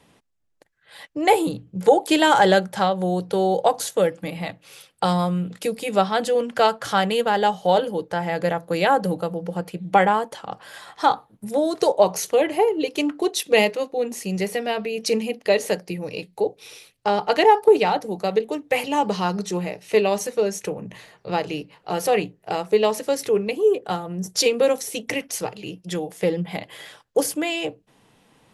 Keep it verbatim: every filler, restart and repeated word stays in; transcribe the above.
नहीं, वो किला अलग था, वो तो ऑक्सफोर्ड में है। अम, क्योंकि वहाँ जो उनका खाने वाला हॉल होता है, अगर आपको याद होगा, वो बहुत ही बड़ा था। हाँ, वो तो ऑक्सफोर्ड है, लेकिन कुछ महत्वपूर्ण सीन जैसे मैं अभी चिन्हित कर सकती हूँ एक को। अ, अगर आपको याद होगा, बिल्कुल पहला भाग जो है फिलोसोफर स्टोन वाली, सॉरी फिलोसोफर स्टोन नहीं, चेम्बर ऑफ सीक्रेट्स वाली जो फिल्म है, उसमें